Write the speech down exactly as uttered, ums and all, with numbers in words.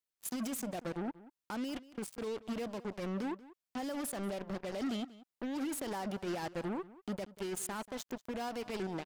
ಸೃಜಿಸಿದವರು ಅಮೀರ್ ಖುಸ್ರೋ ಇರಬಹುದೆಂದು ಹಲವು ಸಂದರ್ಭಗಳಲ್ಲಿ ಊಹಿಸಲಾಗಿದೆಯಾದರೂ ಇದಕ್ಕೆ ಸಾಕಷ್ಟು ಪುರಾವೆಗಳಿಲ್ಲ.